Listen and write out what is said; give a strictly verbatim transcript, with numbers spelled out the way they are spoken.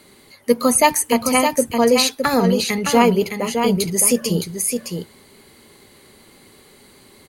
The Cossacks attacked the Polish army and drive it back into the city.